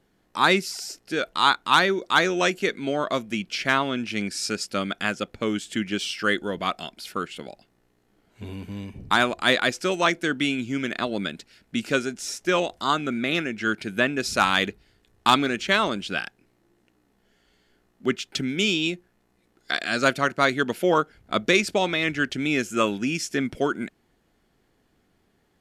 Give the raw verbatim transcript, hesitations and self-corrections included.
I st- I, I I like it more of the challenging system as opposed to just straight robot umps, first of all. Mm-hmm. I, I, I still like there being human element because it's still on the manager to then decide, I'm going to challenge that. Which to me, as I've talked about here before, a baseball manager to me is the least important.